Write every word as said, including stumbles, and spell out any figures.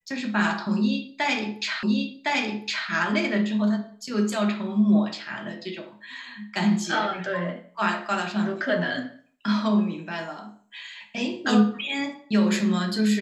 就是把统一带茶一带茶类了之后，它就叫成抹茶的这种感觉。嗯，对，挂挂到上有可能。哦，明白了。哎，你那边有什么就是